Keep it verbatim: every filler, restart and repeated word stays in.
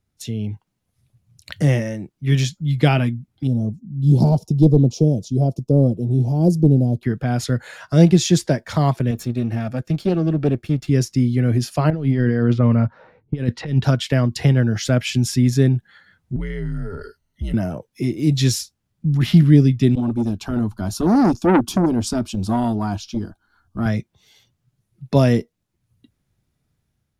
team. And you're just, you gotta, you know, you have to give him a chance. You have to throw it. And he has been an accurate passer. I think it's just that confidence he didn't have. I think he had a little bit of P T S D. You know, his final year at Arizona, he had a ten touchdown, ten interception season where, you know, it, it just, he really didn't want to be that turnover guy. So he only threw two interceptions all last year, right? But